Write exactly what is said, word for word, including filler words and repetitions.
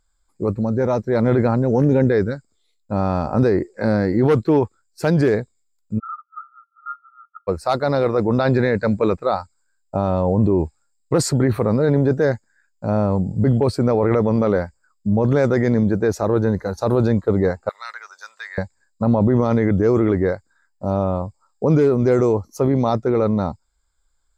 ಇವತ್ತು ಮಧ್ಯರಾತ್ರಿ ಹನ್ನೆರಡು ಹನ್ನೆರಡು ಒಂದು ಗಂಟೆ ಇದೆ. ಅಂದರೆ ಇವತ್ತು ಸಂಜೆ ಸಾಕಾನಗರದ ಗುಂಡಾಂಜನೇಯ ಟೆಂಪಲ್ ಹತ್ರ ಒಂದು ಪ್ರೆಸ್ ಬ್ರೀಫರ್, ಅಂದರೆ ನಿಮ್ಮ ಜೊತೆ ಬಿಗ್ ಬಾಸಿಂದ ಹೊರಗಡೆ ಬಂದಮೇಲೆ ಮೊದಲನೇದಾಗಿ ನಿಮ್ಮ ಜೊತೆ ಸಾರ್ವಜನಿಕ ಸಾರ್ವಜನಿಕರಿಗೆ, ಕರ್ನಾಟಕದ ಜನತೆಗೆ, ನಮ್ಮ ಅಭಿಮಾನಿಗಳ ದೇವರುಗಳಿಗೆ ಒಂದು ಒಂದೆರಡು ಸವಿ ಮಾತುಗಳನ್ನು